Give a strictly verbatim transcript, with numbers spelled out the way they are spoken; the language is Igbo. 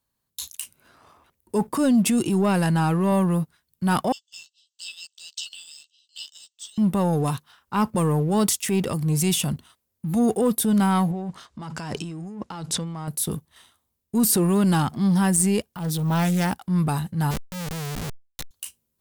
Okonjo-Iweala na-arụ ọrụ na mba ụwa akpọrọ World Trade Organization, bụ òtù na-ahụ maka iwu, atụmatụ, usoro na nhazi azụmahịa mba na